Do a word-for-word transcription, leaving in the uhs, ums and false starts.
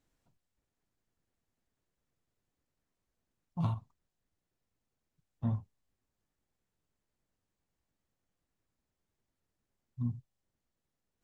Ờ, ờ, ờ.